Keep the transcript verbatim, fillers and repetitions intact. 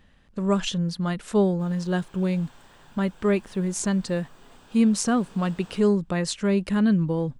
The Russians might fall on his left wing, might break through his center. He himself might be killed by a stray cannonball.